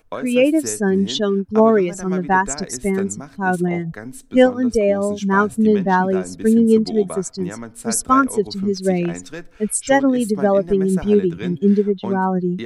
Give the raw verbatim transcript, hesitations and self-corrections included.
Creative sun shone glorious on the vast expanse of cloudland, hill and dale, mountain and valley springing into existence, responsive to his rays, and steadily developing in beauty and individuality.